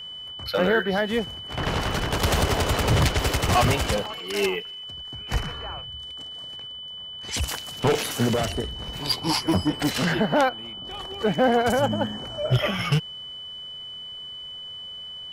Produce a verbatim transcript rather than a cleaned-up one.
Right here, behind you. On me? Yeah. Oh, in the basket.